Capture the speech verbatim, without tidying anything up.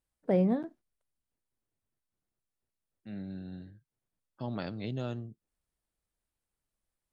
Tiện á. Ừm, không, mà em nghĩ nên